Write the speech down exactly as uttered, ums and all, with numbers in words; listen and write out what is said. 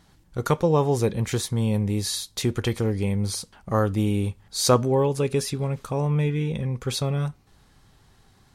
A couple levels that interest me in these two particular games are the subworlds, I guess you want to call them maybe, in Persona.